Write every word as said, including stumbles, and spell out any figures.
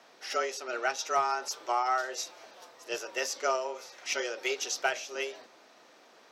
show you some of the restaurants, bars. There's a disco. I'll show you the beach especially.